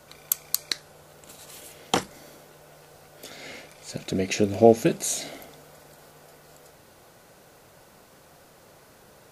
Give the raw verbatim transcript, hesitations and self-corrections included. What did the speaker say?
Just have to make sure the hole fits.